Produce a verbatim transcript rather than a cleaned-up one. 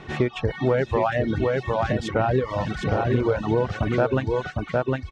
future, wherever I am, wherever I am, Australia or Australia, anywhere in the world, if I'm travelling, if I'm travelling.